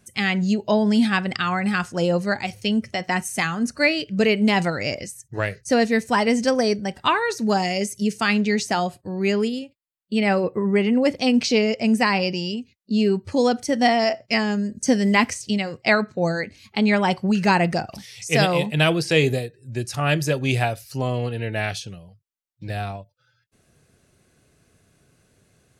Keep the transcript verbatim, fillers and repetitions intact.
and you only have an hour and a half layover, I think that that sounds great, but it never is. Right. So if your flight is delayed like ours was, you find yourself really, you know, ridden with anxious anxiety. You pull up to the um to the next, you know, airport and you're like, we gotta go. So and, and I would say that the times that we have flown international now,